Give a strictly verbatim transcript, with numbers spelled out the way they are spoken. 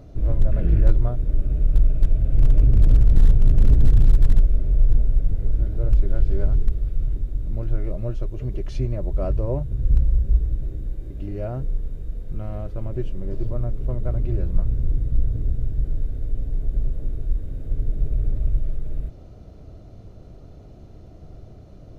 Είδαμε κανένα κυλιάσμα. Τώρα σιγά σιγά. Μόλις, μόλις ακούσουμε και ξύνη από κάτω την κοιλιά, να σταματήσουμε γιατί μπορεί να φάμε κανένα κυλιάσμα.